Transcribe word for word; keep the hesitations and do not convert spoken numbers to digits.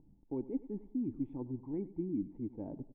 For this is he who shall do great deeds, he said.